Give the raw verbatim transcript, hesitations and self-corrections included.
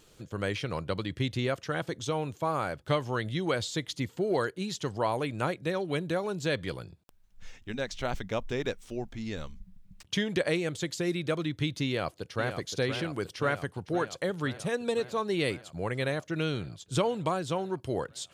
Information on W P T F Traffic Zone five, covering U S sixty-four east of Raleigh, Knightdale, Wendell, and Zebulon. Your next traffic update at four p m Tune to A M six eighty W P T F, the traffic yeah, station traffic, with traffic reports traffic, every traffic, ten minutes traffic, on the eights, morning and afternoons. Zone by zone reports.